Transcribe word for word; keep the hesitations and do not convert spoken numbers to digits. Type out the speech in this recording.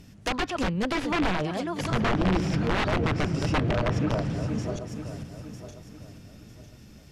Та батьки не дозволяють.